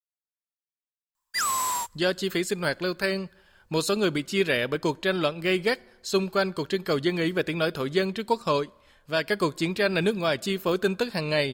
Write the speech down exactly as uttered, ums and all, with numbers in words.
Do chi phí sinh hoạt leo thang, một số người bị chia rẽ bởi cuộc tranh luận gay gắt xung quanh cuộc trưng cầu dân ý về tiếng nói thổ dân trước Quốc hội và các cuộc chiến tranh ở nước ngoài chi phối tin tức hàng ngày.